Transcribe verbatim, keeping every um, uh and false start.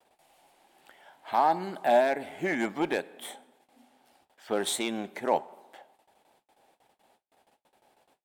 Han är huvudet för sin kropp,